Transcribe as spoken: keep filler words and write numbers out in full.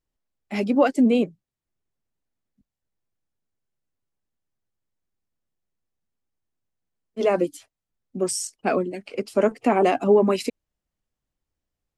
هجيب وقت منين؟ دي لعبتي. بص هقول لك اتفرجت على هو ماي